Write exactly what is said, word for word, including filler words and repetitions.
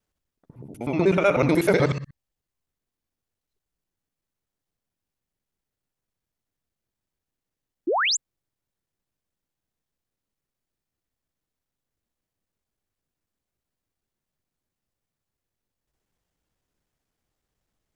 Muy raro, muy feo.